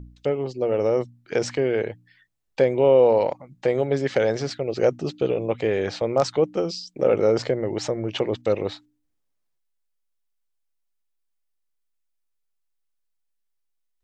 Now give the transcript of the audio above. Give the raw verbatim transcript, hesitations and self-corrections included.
pero pues, la verdad es que tengo, tengo mis diferencias con los gatos, pero en lo que son mascotas, la verdad es que me gustan mucho los perros.